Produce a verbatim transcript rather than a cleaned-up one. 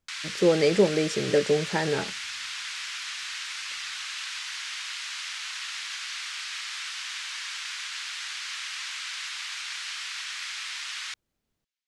做哪种类型的中餐呢？